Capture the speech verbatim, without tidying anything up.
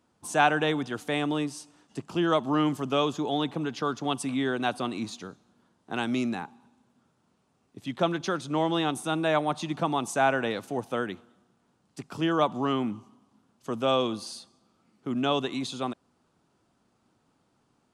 Saturday with your families to clear up room for those who only come to church once a year, and that's on Easter. And I mean that. If you come to church normally on Sunday, I want you to come on Saturday at four thirty to clear up room for those who know that Easter's on the